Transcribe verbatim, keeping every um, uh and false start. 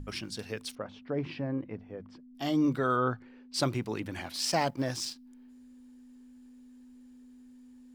emotions. It hits frustration. It hits anger. Some people even have sadness.